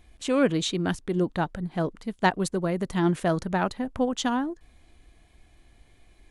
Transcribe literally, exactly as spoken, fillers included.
Surely she must be looked up and helped if that was the way the town felt about her, poor child.